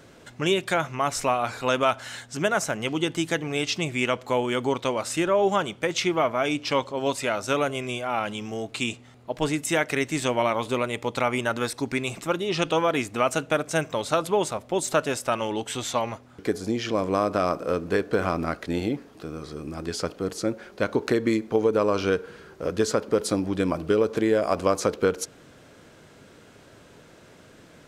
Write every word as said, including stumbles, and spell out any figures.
Mlieka, masla a chleba. Zmena sa nebude týkať mliečnych výrobkov, jogurtov a syrov, ani pečiva, vajíčok, ovocia a zeleniny a ani múky. Opozícia kritizovala rozdelenie potravín na dve skupiny. Tvrdí, že tovary s dvadsať percentnou sadzbou sa v podstate stanú luxusom. Keď znížila vláda dé pé há na knihy, teda na desať percent, to ako keby povedala, že desať percent bude mať beletria a dvadsať percent